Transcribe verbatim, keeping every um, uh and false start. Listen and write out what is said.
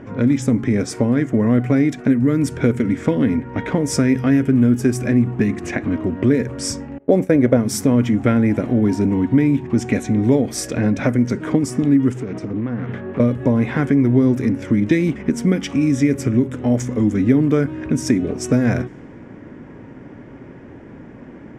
at least on P S five where I played, and it runs perfectly fine. I can't say I ever noticed any big technical blips. One thing about Stardew Valley that always annoyed me was getting lost and having to constantly refer to the map, but by having the world in three D, it's much easier to look off over yonder and see what's there.